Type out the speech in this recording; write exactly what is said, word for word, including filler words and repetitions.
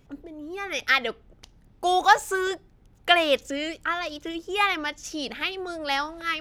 มันเป็นเหี้ยอะไรอ่ะเดี๋ยวกูก็ซื้อเกรดซื้ออะไรซื้อเหี้ยอะไรมาฉีดให้มึงแล้วไง